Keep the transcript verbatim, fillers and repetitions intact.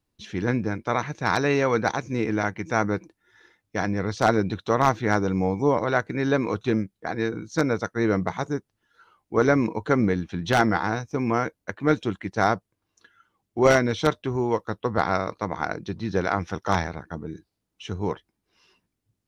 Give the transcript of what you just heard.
في لندن طرحتها علي ودعتني إلى كتابة يعني رسالة دكتوراه في هذا الموضوع، ولكني لم أتم، يعني سنة تقريبا بحثت ولم أكمل في الجامعة، ثم أكملت الكتاب ونشرته وقد طبع طبعة جديدة الآن في القاهرة قبل شهور.